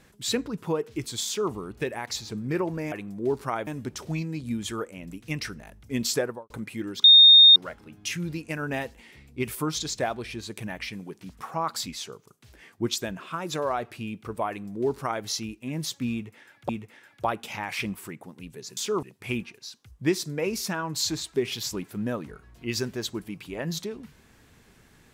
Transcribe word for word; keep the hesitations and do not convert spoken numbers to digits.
Simply put, it's a server that acts as a middleman, providing more privacy between the user and the internet. Instead of our computers directly to the internet, it first establishes a connection with the proxy server, which then hides our I P, providing more privacy and speed by caching frequently visited pages. This may sound suspiciously familiar. Isn't this what V P Ns do?